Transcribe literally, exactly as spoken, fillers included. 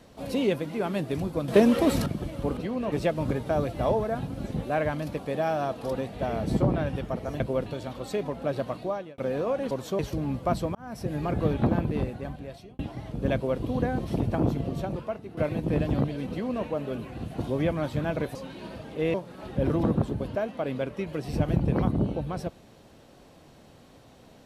Sí, efectivamente, muy contentos porque uno, que se ha concretado esta obra, largamente esperada por esta zona del departamento de Coberto de San José, por Playa Pascual y alrededores. Por eso es un paso más en el marco del plan de, de ampliación de la cobertura que estamos impulsando particularmente del año dos mil veintiuno, cuando el Gobierno Nacional reformó eh, el rubro presupuestal para invertir precisamente en más cupos, más